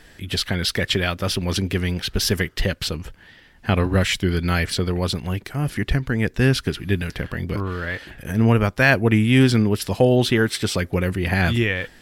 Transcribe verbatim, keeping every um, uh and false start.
you just kind of sketch it out. Dustin wasn't giving specific tips of how to rush through the knife, so there wasn't like, oh, if you're tempering it this, because we did no tempering, but right. And what about that? What do you use, and what's the holes here? It's just like whatever you have. Yeah,